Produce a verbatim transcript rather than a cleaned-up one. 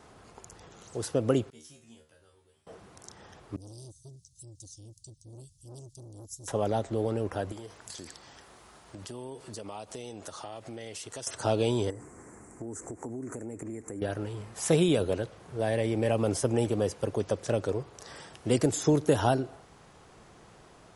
उसमें बड़ी पेचीदगियाँ पैदा हो गई। सवालात लोगों ने उठा दिए। जो जमातें इंतखाब में शिकस्त खा गई हैं वो उसको कबूल करने के लिए तैयार नहीं है। सही या गलत, ज़ाहिर है ये मेरा मनसब नहीं कि मैं इस पर कोई तबसरा करूं, लेकिन सूरत हाल